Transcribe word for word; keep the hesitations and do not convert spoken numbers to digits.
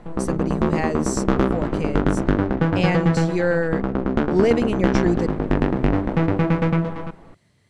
somebody who has four kids, and you're living in your truth.